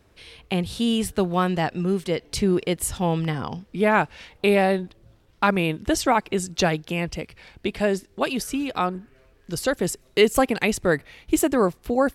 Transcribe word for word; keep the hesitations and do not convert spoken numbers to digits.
And he's the one that moved it to its home now. Yeah. And I mean, this rock is gigantic because what you see on the surface, it's like an iceberg. He said there were four